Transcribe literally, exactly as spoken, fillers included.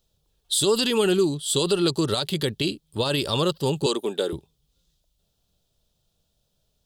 సోదరీమణులు సోదరులకు రాఖీ కట్టి వారి అమరత్వం కోరుకుంటారు.